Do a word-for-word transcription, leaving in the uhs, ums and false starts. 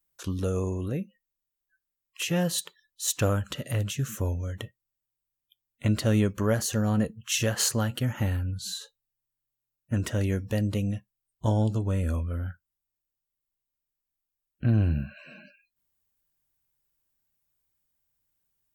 slowly just start to edge you forward until your breasts are on it just like your hands, until you're bending all the way over. Mm.